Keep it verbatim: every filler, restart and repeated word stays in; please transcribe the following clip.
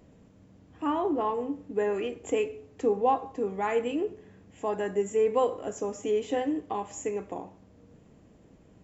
how long will it take to walk to Riding for the Disabled Association of Singapore